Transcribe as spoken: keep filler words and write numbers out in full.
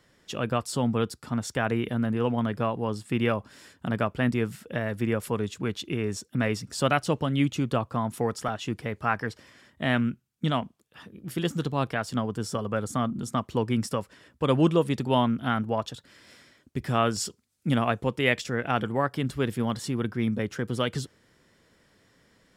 I got some, but it's kind of scatty. And then the other one I got was video, and I got plenty of uh, video footage, which is amazing. So that's up on youtube.com forward slash UK Packers. Um, you know, if you listen to the podcast, you know what this is all about. It's not, it's not plugging stuff, but I would love you to go on and watch it, because, you know, I put the extra added work into it if you want to see what a Green Bay trip was like. Because